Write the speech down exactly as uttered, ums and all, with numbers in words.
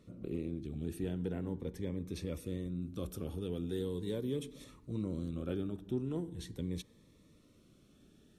Eh, como decía, en verano prácticamente se hacen dos trabajos de baldeo diarios, uno en horario nocturno y así también